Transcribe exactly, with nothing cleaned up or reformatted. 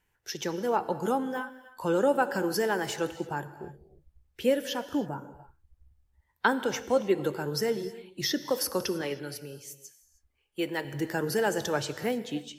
Przyciągnęła ogromna, kolorowa karuzela na środku parku. Pierwsza próba. Antoś podbiegł do karuzeli i szybko wskoczył na jedno z miejsc. Jednak gdy karuzela zaczęła się kręcić,